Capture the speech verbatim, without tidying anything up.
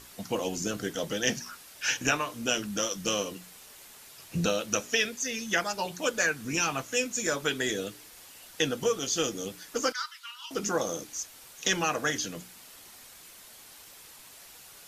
and put Ozempic up in it. Y'all know the the the the the Fenty. Y'all not gonna put that Rihanna Fenty up in there in the booger sugar. It's like I be doing all the drugs in moderation of.